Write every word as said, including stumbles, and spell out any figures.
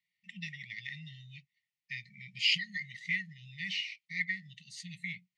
دليل على ان هو الشر او الخير ما هماش حاجه متاصله فيه،